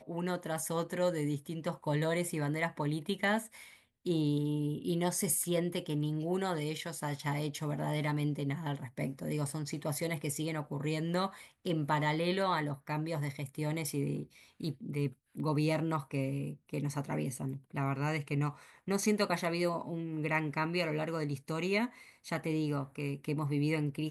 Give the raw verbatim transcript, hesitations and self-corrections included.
uno tras otro de distintos colores y banderas políticas y, y no se siente que ninguno de ellos haya hecho verdaderamente nada al respecto. Digo, son situaciones que siguen ocurriendo en paralelo a los cambios de gestiones y de, y de gobiernos que, que nos atraviesan. La verdad es que no, no siento que haya habido un gran cambio a lo largo de la historia. Ya te digo que, que hemos vivido en crisis